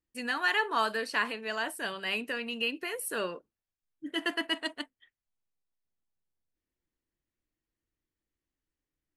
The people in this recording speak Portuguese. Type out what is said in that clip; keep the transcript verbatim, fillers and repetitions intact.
E não era moda o chá revelação, né? Então ninguém pensou.